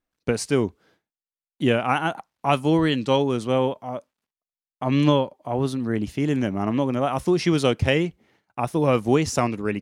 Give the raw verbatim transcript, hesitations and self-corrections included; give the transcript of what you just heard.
but still, yeah, I, I Ivorian Doll as well. I, I'm not. I wasn't really feeling it, man. I'm not gonna lie. I thought she was okay. I thought her voice sounded really